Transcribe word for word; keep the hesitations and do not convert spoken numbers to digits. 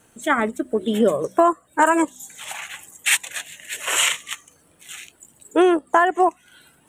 പക്ഷെ അടിച്ച് പൊട്ടിക്കുള്ളൂ. പോ ഇറങ്ങ, താഴെ പോ.